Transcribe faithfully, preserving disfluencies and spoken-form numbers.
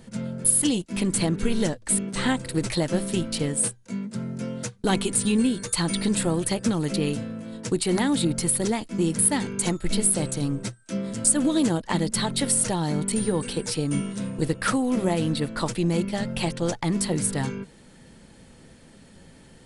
Sleek contemporary looks packed with clever features. Like its unique touch control technology, which allows you to select the exact temperature setting. So why not add a touch of style to your kitchen with a cool range of coffee maker, kettle and toaster.